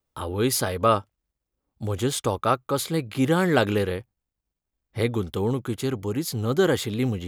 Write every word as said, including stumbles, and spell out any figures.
आवय सायबा, म्हज्या स्टॉकाक कसलें गिराण लागलें रे? हे गुंतवणुकीचेर बरीच नदर आशिल्ली म्हजी.